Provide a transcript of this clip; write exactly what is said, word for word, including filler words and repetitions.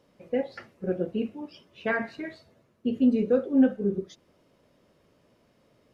projectes, prototipus, xarxes i fins i tot una producció.